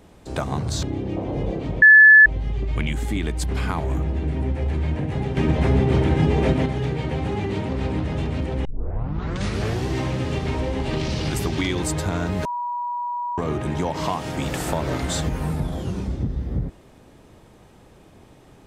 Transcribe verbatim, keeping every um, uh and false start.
Dance. When you feel its power. As the wheels turn, the road and your heartbeat follows.